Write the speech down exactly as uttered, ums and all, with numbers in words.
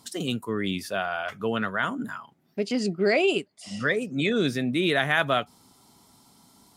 inquiries uh, going around now. Which is great. Great news indeed. I have a